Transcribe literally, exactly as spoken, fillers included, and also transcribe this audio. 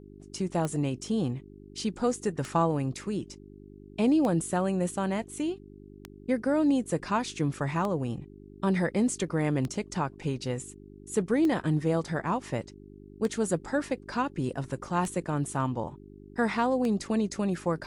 two thousand eighteen, she posted the following tweet. "Anyone selling this on Etsy? Your girl needs a costume for Halloween." On her Instagram and TikTok pages, Sabrina unveiled her outfit, which was a perfect copy of the classic ensemble. Her Halloween twenty twenty-four